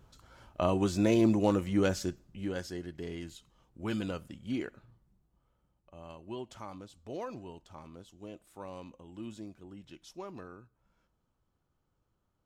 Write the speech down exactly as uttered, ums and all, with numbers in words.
uh, was named one of U S A, U S A Today's Women of the Year. Uh, Will Thomas, born Will Thomas, went from a losing collegiate swimmer